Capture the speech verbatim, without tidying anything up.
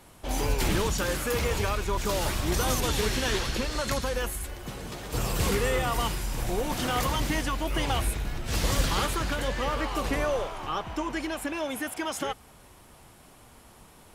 両者 エスエー ゲージがある状況、油断はできない危険な状態です。プレイヤーは大きなアドバンテージを取っています。まさかのパーフェクト ケーオー、 圧倒的な攻めを見せつけました。